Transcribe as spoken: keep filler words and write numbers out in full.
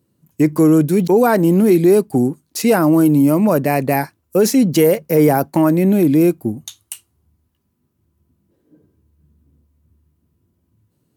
Ìkòròdú ó wà nínú ìlú Èkó tí àwọn ènìyàn mọ̀ dáadáa, ó sì jẹ́ ẹ̀yà kan nínú ìlú Èkó.